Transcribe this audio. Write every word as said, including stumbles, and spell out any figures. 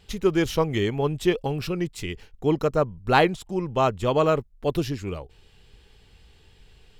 প্রতিষ্ঠিতদের সঙ্গে মঞ্চে অংশ নিচ্ছে কলকাতা ব্লাইন্ড স্কুল বা জবালার পথশিশুরাও